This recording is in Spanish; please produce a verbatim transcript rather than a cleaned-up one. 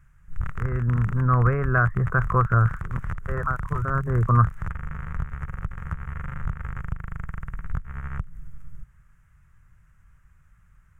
eh, novelas y estas cosas, eh, más cosas de conocer.